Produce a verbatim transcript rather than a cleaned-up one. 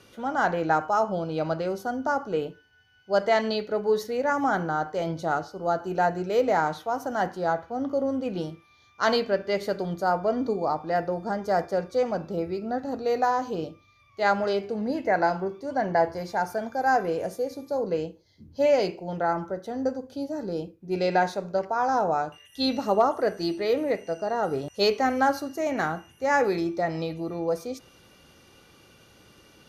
लक्ष्मण आलेला पाहून यमदेव संतापले व त्यांनी प्रभू श्रीरामांना त्यांच्या सुरुवातीला दिलेल्या आश्वासनाची आठवण करून दिली आणि प्रत्यक्ष तुमचा बंधू आपल्या दोघांच्या चर्चेमध्ये विघ्न ठरलेला आहे, त्यामुळे तुम्ही त्याला मृत्यूदंडाचे शासन करावे असे सुचवले। हे ऐकून राम प्रचंड दुःखी झाले। दिलेला शब्द पाळावा की भावाप्रती प्रेम व्यक्त करावे हे त्यांना सुचेना। त्यावेळी त्यांनी गुरु वशिष्ठ